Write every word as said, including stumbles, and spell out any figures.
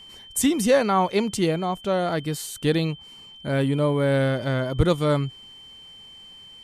It seems here now M T N, after I guess getting, uh, you know, uh, uh, a bit of a